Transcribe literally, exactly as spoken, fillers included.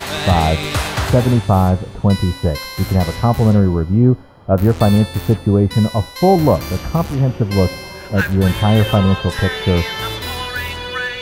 five, seven five two six. You can have a complimentary review of your financial situation, a full look, a comprehensive look at your entire financial picture